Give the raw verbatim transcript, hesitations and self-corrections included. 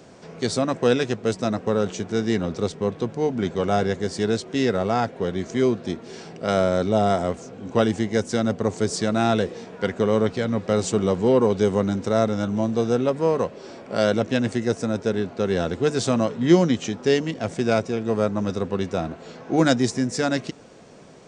che sono quelle che poi stanno a cuore al cittadino: il trasporto pubblico, l'aria che si respira, l'acqua, i rifiuti, eh, la qualificazione professionale per coloro che hanno perso il lavoro o devono entrare nel mondo del lavoro, eh, la pianificazione territoriale. Questi sono gli unici temi affidati al governo metropolitano. Una distinzione